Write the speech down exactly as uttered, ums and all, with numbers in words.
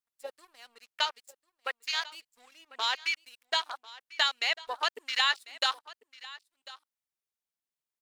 ਜਦੋਂ ਮੈਂ ਅਮਰੀਕਾ ਵਿੱਚ ਬੱਚਿਆਂ ਦੀ ਗੋਲੀ ਮਾਰਦੇ ਦੇਖਦਾ ਹਾਂ ਤਾਂ ਮੈਂ ਬਹੁਤ ਨਿਰਾਸ਼ ਹੁੰਦਾ ਹਾਂ।